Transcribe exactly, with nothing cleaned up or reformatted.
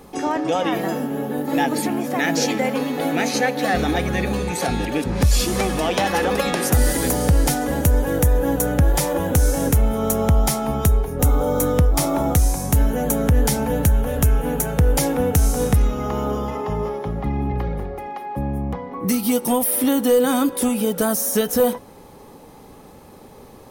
کار میکردم دوست رو میستم چی داری میگی؟ من شک کردم اگه داری بگو دوستم داری بگو چی بگو؟ باید الان بگی دوستم داری بگو دیگه قفل دلم توی دستته